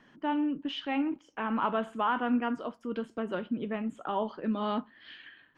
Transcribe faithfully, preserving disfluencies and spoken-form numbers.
dann beschränkt. Ähm, aber es war dann ganz oft so, dass bei solchen Events auch immer